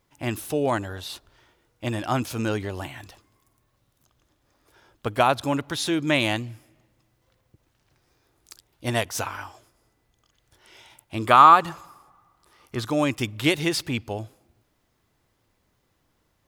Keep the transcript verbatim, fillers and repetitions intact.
and foreigners in an unfamiliar land. But God's going to pursue man in exile. And God is going to get his people